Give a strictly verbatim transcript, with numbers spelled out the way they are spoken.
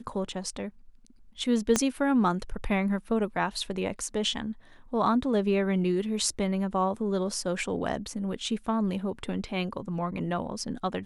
Colchester. She was busy for a month preparing her photographs for the exhibition, while Aunt Olivia renewed her spinning of all the little social webs in which she fondly hoped to entangle the Morgan Knowles and other